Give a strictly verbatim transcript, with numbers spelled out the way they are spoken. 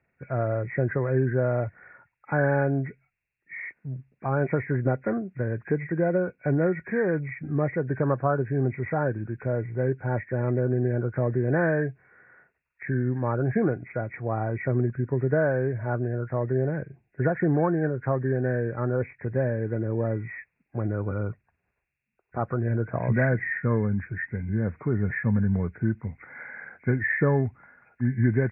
uh, Central Asia, and our ancestors met them, they had kids together, and those kids must have become a part of human society because they passed down their Neanderthal D N A to modern humans. That's why so many people today have Neanderthal D N A. There's actually more Neanderthal D N A on Earth today than there was when there were proper Neanderthals. That's so interesting. Yeah, of course, there's so many more people. So you get